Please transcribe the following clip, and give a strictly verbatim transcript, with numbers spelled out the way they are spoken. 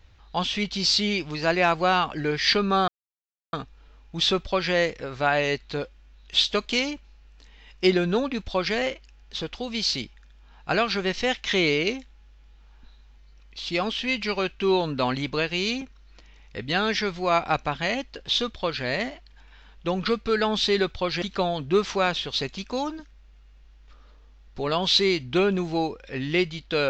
Ensuite ici vous allez avoir le chemin où ce projet va être stocké et le nom du projet se trouve ici. Alors je vais faire créer. Si ensuite je retourne dans librairie, eh bien je vois apparaître ce projet. Donc je peux lancer le projet en cliquant deux fois sur cette icône pour lancer de nouveau l'éditeur